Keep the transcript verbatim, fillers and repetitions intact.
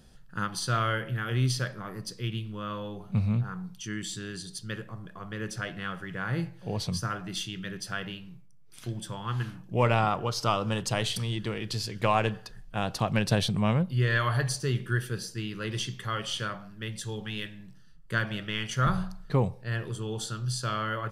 Um, so, you know, it is like it's eating well, mm-hmm. um, juices. It's med- I meditate now every day. Awesome. Started this year meditating full time. And what uh, what style of meditation are you doing? Just a guided uh, type meditation at the moment? Yeah, I had Steve Griffiths, the leadership coach, um, mentor me and gave me a mantra. Cool. And it was awesome. So I